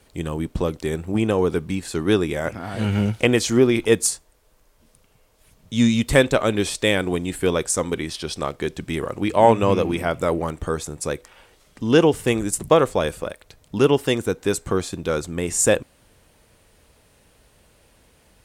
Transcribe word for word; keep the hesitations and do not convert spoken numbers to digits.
You know, we plugged in. We know where the beefs are really at. Mm-hmm. And it's really, it's, you you tend to understand when you feel like somebody's just not good to be around. We all know mm-hmm. that we have that one person. It's like little things. It's the butterfly effect. Little things that this person does may set